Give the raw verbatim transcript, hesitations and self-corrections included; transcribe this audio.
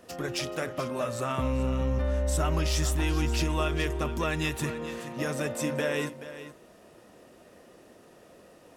прочитать по глазам. Самый счастливый человек на планете, я за тебя и...